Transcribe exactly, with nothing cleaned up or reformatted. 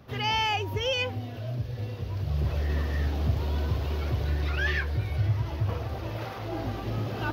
Três e...